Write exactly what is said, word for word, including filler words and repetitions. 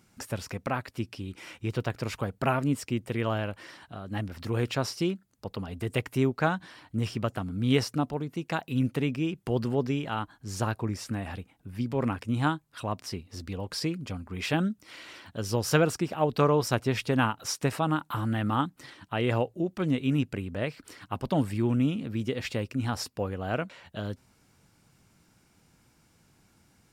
gangsterské praktiky. Je to tak trošku aj právnický thriller, najmä v druhej časti. Potom aj detektívka, nechýba tam miestna politika, intrigy, podvody a zákulisné hry. Výborná kniha, Chlapci z Biloxi, John Grisham. Zo severských autorov sa tešte na Stefana Ahnema a jeho úplne iný príbeh. A potom v júni vyjde ešte aj kniha Spoiler.